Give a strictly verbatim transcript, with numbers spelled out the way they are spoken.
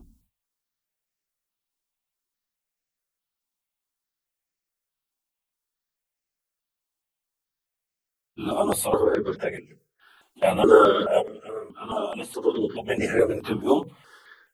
لا انا الصراحه بحب ارتجل. يعني انا انا انا لسه برضه مطلوب مني حاجه من كام يوم.